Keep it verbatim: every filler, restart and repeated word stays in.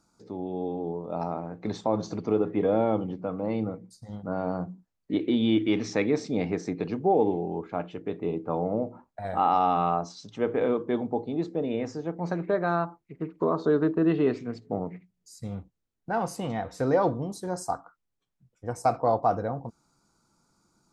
a, que eles falam de estrutura da pirâmide também, né? Na, e, e ele segue assim, é receita de bolo, o ChatGPT. Então, é. a, se você tiver eu pego um pouquinho de experiência, você já consegue pegar as articulações da inteligência nesse ponto. Sim. Não, sim, é. Você lê alguns, você já saca. Você já sabe qual é o padrão.